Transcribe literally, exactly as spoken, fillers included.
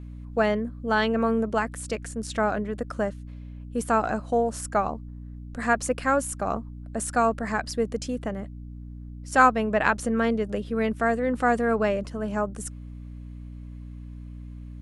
when, lying among the black sticks and straw under the cliff, he saw a whole skull, perhaps a cow's skull, a skull perhaps with the teeth in it. Sobbing but absent-mindedly, he ran farther and farther away until he held the skull.